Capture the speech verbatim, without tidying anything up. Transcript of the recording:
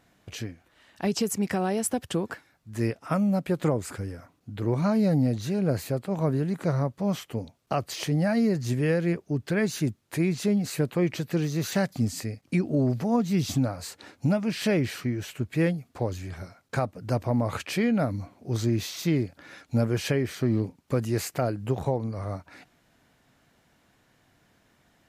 Czy ojciec Mikołaja Stapczuk, dy Anna Piotrowskaja. Drugaja niedziela Świętego Wielkiego Postu odczyniaje drzwi u trzeci tydzień Świętej Czterdziesiątnicy i uwodzić nas na wyższejszy stupień podwicha. Kab dopomogczy nam uzejść na wyższejszy podiestal duchownego